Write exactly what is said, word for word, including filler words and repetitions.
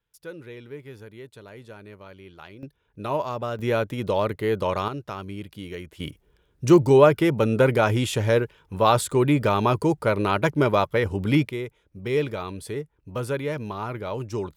Eastern railway کے ذریعے چلائی جانے والی لائن نوآبادیاتی دور کے دوران تعمیر کی گئی تھی جو گوا کے بندرگاہی شہر واسکو ڈی گاما کو کرناٹک میں واقع ہبلی کے بیلگام سے بذریعہ مارگاؤ جوڑتی۔